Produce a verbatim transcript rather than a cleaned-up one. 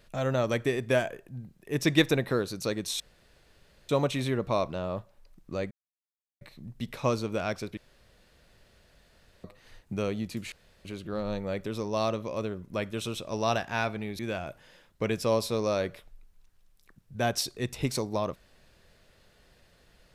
I don't know, like the, that it's a gift and a curse. It's like it's so much easier to pop now, like because of the access, the YouTube is growing. Like there's a lot of other, like there's just a lot of avenues to do that, but it's also like that's it takes a lot of